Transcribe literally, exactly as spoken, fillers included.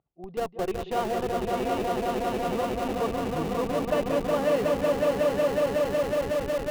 उद्या परीक्षा आहे